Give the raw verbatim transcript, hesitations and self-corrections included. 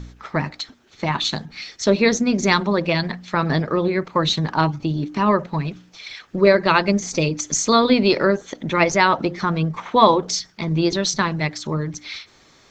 correct fashion. So here's an example again from an earlier portion of the PowerPoint where Goggins states, slowly the earth dries out, becoming, quote, and these are Steinbeck's words,